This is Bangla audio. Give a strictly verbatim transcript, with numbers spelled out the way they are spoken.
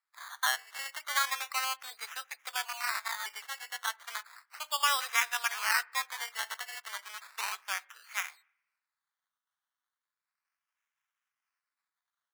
যেহেতু তোমার মনে করো তুমি দেশেও ফিরতে পারবে না, দেশেও যেতে পারছো না, তো তোমার ওই জায়গা মানে এয়ারপোর্টের ওই জায়গাটা কিন্তু তোমার জন্য সেফ আর কি। হ্যাঁ